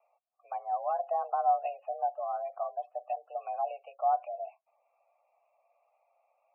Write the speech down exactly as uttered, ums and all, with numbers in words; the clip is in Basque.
baina uhartean badaude izendatu gabeko beste tenplu megalitikoak ere.